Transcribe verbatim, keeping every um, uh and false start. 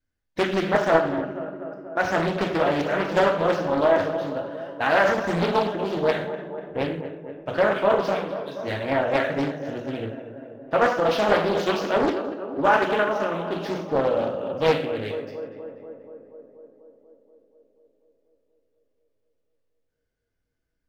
تكليك مثلًا مثلًا ممكن تبقى يتعمل في تلات مواسم والّا أربع مواسم ده، يعني أنا شُفت اتنين جُم في موسم واحد فاهمني؟ فكان الحوار بصراحة مستفز يعني هي هي الحتّة دي بتستفزني جدًا. فبس بارشّح لك Game of Thrones الأول، وبعد كده مثلًا ممكن تشوف Viking ديّة.